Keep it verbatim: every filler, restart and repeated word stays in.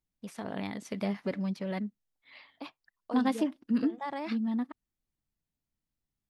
Misalnya sudah bermunculan. Eh, Oh iya, makasih. Mm-mm. bentar ya. Gimana, Kak?